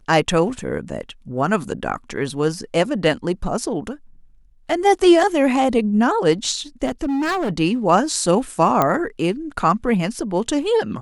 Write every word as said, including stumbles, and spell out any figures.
I told her that one of the doctors was evidently puzzled, and that the other had acknowledged that the malady was so far incomprehensible to him.